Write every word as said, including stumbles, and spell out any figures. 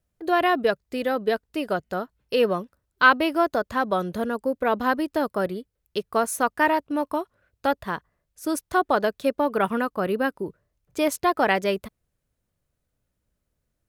ଦ୍ୱାରା ବ୍ୟକ୍ତିର ବ୍ୟକ୍ତିଗତ ଏବଂ ଆବେଗ ତଥା ବନ୍ଧନକୁ ପ୍ରଭାବିତ କରି ଏକ ସକାରାତ୍ମକ ତଥା ସୁସ୍ଥ ପଦକ୍ଷେପ ଗ୍ରହଣ କରିବାକୁ ଚେଷ୍ଟା କରାଯାଇଥାଏ ।